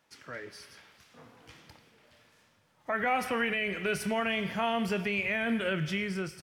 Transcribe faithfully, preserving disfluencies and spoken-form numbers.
Christ. Our gospel reading this morning comes at the end of Jesus'